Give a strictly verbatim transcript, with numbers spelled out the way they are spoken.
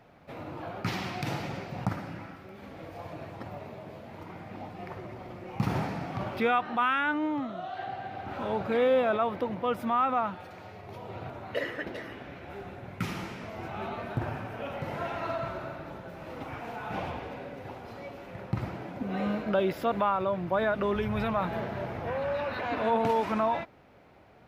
chưa băng. Ok, lâu tung pulse smart vào. Đầy shot ba lông với đô linh mới xem vào. Ô, cái nó